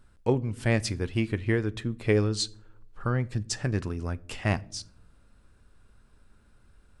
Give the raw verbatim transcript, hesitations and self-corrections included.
Odin fancied that he could hear the two Kalas purring contentedly like cats.